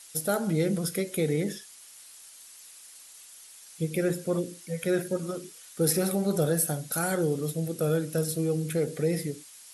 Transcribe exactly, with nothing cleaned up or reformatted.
Están bien, ¿vos qué querés? ¿Qué querés por, qué querés por, lo- pues que los computadores están caros, los computadores ahorita se subió mucho de precio.